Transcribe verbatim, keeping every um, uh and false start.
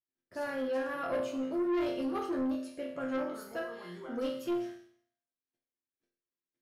Кай, я очень умная, и можно мне теперь, пожалуйста, выйти?